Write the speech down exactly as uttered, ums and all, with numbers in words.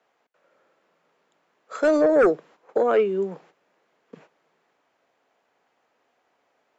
Hello, who are you?